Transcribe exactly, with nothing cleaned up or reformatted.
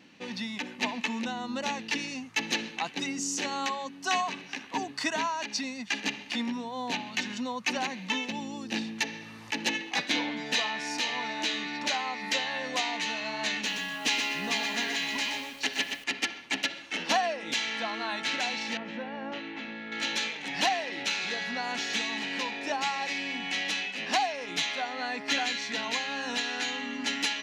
Ľudí vonku na mraky a ty sa o to ukrátiš, kým môžeš, no tak buď. A to iba svojej pravej ľavej nohe buď. Hej, tá najkrajšia zem, hej, je v našom chotári, hej, tá najkrajšia len.